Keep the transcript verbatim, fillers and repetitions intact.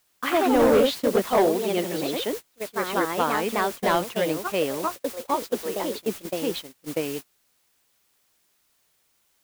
I have no wish to withhold the information, replied, now, now turning pale. What was the patient conveyed?